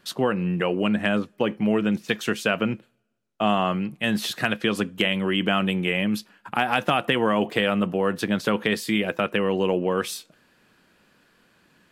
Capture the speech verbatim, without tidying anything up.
score, and no one has like more than six or seven. Um, and it just kind of feels like gang rebounding games. I, I thought they were okay on the boards against O K C. I thought they were a little worse.